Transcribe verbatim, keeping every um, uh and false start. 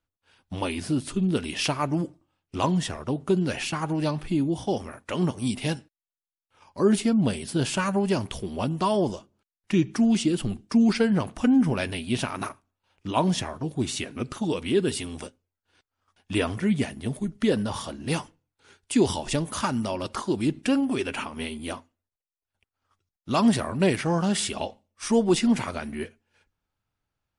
每次村子里杀猪，郎小都跟在杀猪匠屁股后面整整一天，而且每次杀猪匠捅完刀子，这猪血从猪身上喷出来那一刹那，郎小都会显得特别的兴奋，两只眼睛会变得很亮，就好像看到了特别珍贵的场面一样。郎小那时候他小，说不清啥感觉，